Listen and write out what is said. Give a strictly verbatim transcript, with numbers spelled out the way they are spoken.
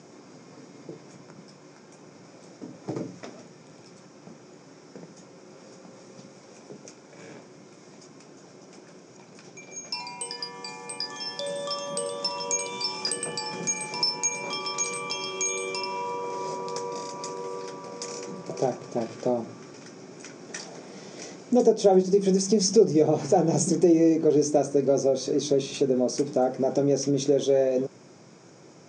Tak, tak, to... No to trzeba być tutaj przede wszystkim w studio, a nas tutaj korzysta z tego sześć siedem osób, tak? Natomiast myślę, że